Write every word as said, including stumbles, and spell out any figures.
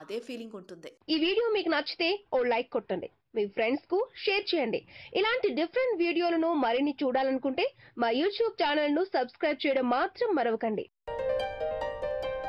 అదే ఫీలింగ్ ఉంటుంది. ఈ వీడియో మీకు నచ్చితే ఓ లైక్ కొట్టండి, మీ ఫ్రెండ్స్ కు షేర్ చేయండి. ఇలాంటి డిఫరెంట్ వీడియోలను మరిన్ని చూడాలనుకుంటే మా యూట్యూబ్ ఛానల్ ను సబ్స్క్రైబ్ చేయడం మాత్రం మరవకండి.